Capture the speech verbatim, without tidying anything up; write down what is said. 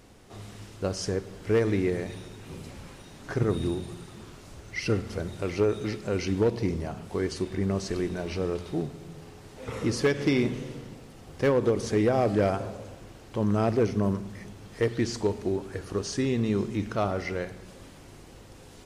da se prelije krvlju žrtven, ž, ž, životinja koje su prinosili na žrtvu, i sveti Teodor se javlja tom nadležnom episkopu Efrosiniju i kaže: